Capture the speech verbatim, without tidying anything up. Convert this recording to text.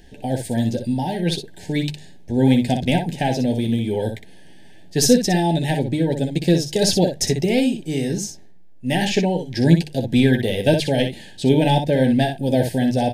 our friends at Myers Creek Brewing Company out in Casanova, New York, to sit down and have a beer with them, because guess what? Today is National Drink a Beer Day. That's right. So we went out there and met with our friends out